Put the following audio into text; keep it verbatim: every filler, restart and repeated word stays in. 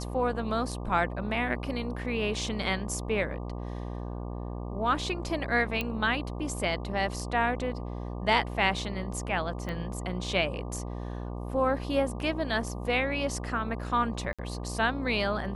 for the most part American in creation and spirit. Washington Irving might be said to have started that fashion in skeletons and shades, for he has given us various comic haunters, some real and